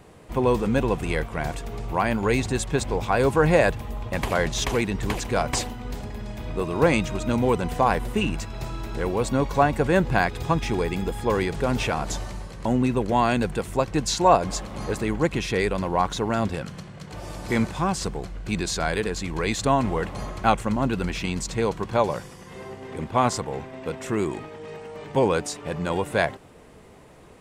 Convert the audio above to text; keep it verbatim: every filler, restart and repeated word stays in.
Below the middle of the aircraft, Ryan raised his pistol high overhead and fired straight into its guts. Though the range was no more than five feet, there was no clank of impact punctuating the flurry of gunshots, only the whine of deflected slugs as they ricocheted on the rocks around him. Impossible, he decided as he raced onward, out from under the machine's tail propeller. Impossible, but true. Bullets had no effect.